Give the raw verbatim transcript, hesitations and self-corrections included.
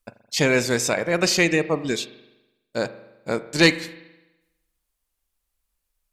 Çerez vesaire. Ya da şey de yapabilir. E, e, direkt